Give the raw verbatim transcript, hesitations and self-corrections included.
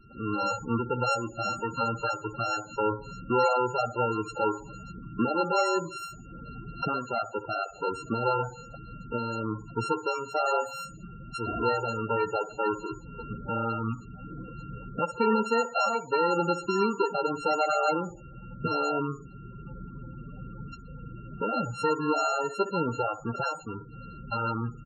Никогда не так, это так, это так, so you're always out there with those metal blades, contract attacks, those metal, um, the ship themselves, just wear them blades like crazy. Um, that's pretty much it. I like very little speed, if I didn't say that already. Um, yeah, so the uh, shipping shop in Casting. Um,